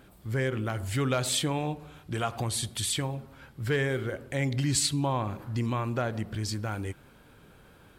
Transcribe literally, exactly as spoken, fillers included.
vers la violation de la Constitution, vers un glissement du mandat du président.